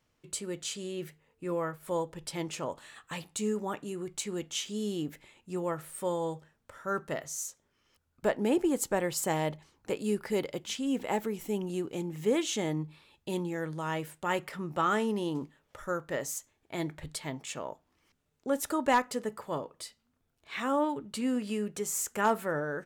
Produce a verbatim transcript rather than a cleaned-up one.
to achieve your full potential. I do want you to achieve your full purpose. But maybe it's better said that you could achieve everything you envision in your life by combining purpose and potential. Let's go back to the quote. How do you discover